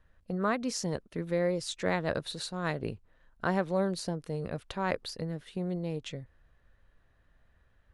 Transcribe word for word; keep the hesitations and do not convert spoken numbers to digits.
In my descent through various strata of society, I have learned something of types and of human nature.